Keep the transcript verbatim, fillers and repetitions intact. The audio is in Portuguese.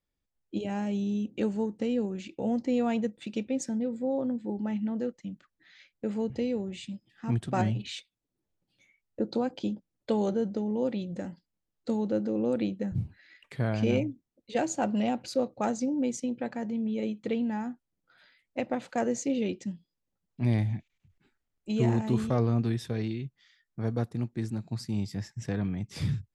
E aí eu voltei hoje. Ontem eu ainda fiquei pensando, eu vou ou não vou, mas não deu tempo. Eu voltei hoje. Muito bem. Rapaz, eu tô aqui toda dolorida, toda dolorida. Cara, Porque já sabe, né? A pessoa quase um mês sem ir pra academia e treinar é pra ficar desse jeito. é, E tu, tu aí, falando isso aí vai bater no peso na consciência, sinceramente.